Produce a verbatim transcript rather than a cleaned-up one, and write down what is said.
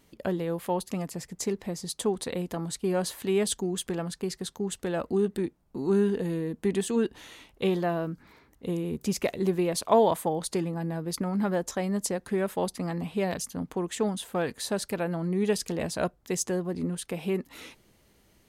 at lave forestillinger, der skal tilpasses to teatre, måske også flere skuespillere, måske skal skuespillere udby, ud, øh, byttes ud, eller øh, de skal leveres over forestillingerne, og hvis nogen har været trænet til at køre forestillingerne her, altså nogle produktionsfolk, så skal der nogle nye, der skal læres op det sted, hvor de nu skal hen.